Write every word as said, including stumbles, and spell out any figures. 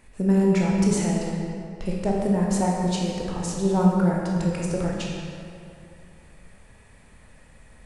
The man dropped his head, picked up the knapsack which he had deposited on the ground, and took his departure.